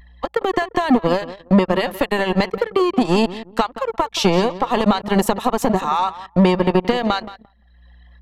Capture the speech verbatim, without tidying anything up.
උත්තම දත්තානුව මෙවර ෆෙඩරල් මැතිවරණයේදී කම්කරු පක්ෂය පහළ මන්ත්‍රණ සභාව සඳහා මේ වන විට